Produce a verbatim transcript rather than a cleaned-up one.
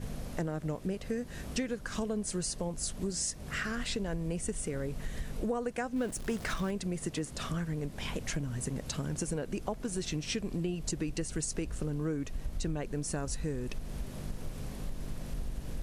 and I've not met her. Judith Collins' response was harsh and unnecessary, while the government's be kind message is tiring and patronising at times, isn't it? The opposition shouldn't need to be disrespectful and rude to make themselves heard.